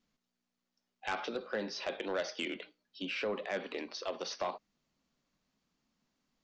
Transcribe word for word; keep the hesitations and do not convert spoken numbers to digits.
After the prince had been rescued, he showed evidence of the stock